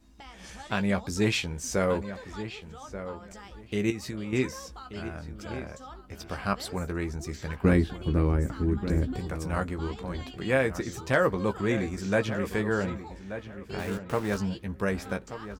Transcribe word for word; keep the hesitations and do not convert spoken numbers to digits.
any opposition. So, any opposition. So it is who he is, and uh, it's perhaps one of the reasons he's been a great. Although I, I would uh, think that's an arguable point. But yeah, it's it's a terrible look, really. He's a legendary figure, and uh, he probably hasn't embraced that